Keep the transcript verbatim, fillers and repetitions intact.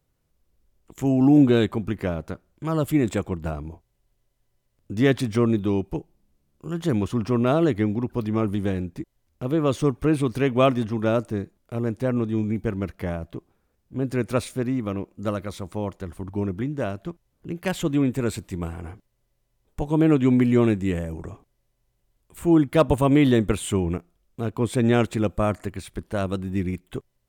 Fu lunga e complicata, ma alla fine ci accordammo. Dieci giorni dopo, leggemmo sul giornale che un gruppo di malviventi aveva sorpreso tre guardie giurate all'interno di un ipermercato mentre trasferivano dalla cassaforte al furgone blindato l'incasso di un'intera settimana, poco meno di un milione di euro. Fu il capofamiglia in persona a consegnarci la parte che spettava di diritto